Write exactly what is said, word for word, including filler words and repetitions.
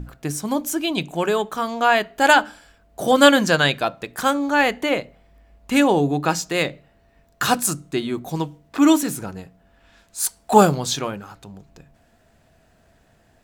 でその次にこれを考えたらこうなるんじゃないかって考えて手を動かして勝つっていうこのプロセスがねすっごい面白いなと思って。